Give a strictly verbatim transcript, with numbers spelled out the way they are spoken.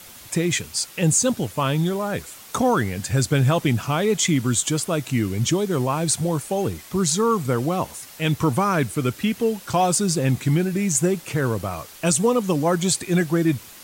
and simplifying your life. Corient has been helping high achievers just like you enjoy their lives more fully, preserve their wealth, and provide for the people, causes, and communities they care about. As one of the largest integrated